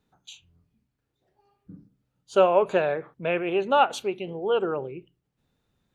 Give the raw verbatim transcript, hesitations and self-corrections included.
So, okay, maybe he's not speaking literally,